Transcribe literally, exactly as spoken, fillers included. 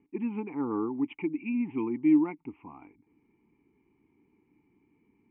It is an error which can easily be rectified.